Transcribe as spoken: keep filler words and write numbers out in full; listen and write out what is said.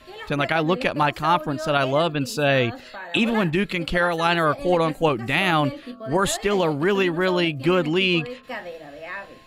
And like I look at my conference that I love and say, even when Duke and Carolina are quote unquote down, we're still a really, really good league.